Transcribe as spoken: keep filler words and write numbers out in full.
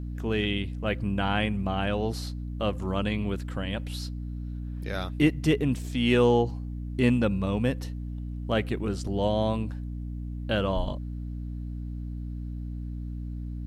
like nine miles of running with cramps. Yeah. It didn't feel in the moment like it was long at all.